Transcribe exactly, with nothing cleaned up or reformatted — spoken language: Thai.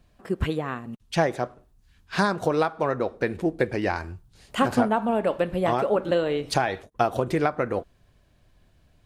คือพยานใช่ครับห้ามคนรับมรดกเป็นผู้เป็นพยานถ้าคนรับมรดกเป็นพยานก็อดเลยใช่คนที่รับมรดก